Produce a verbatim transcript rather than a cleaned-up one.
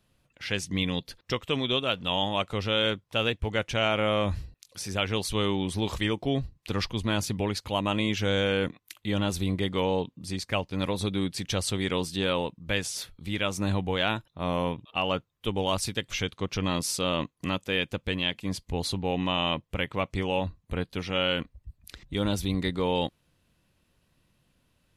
šesť minút. Čo k tomu dodať? No, akože Tadej Pogačar si zažil svoju zlú chvíľku. Trošku sme asi boli sklamaní, že Jonas Vingegaard získal ten rozhodujúci časový rozdiel bez výrazného boja, ale to bolo asi tak všetko, čo nás na tej etape nejakým spôsobom prekvapilo, pretože Jonas Vingegaard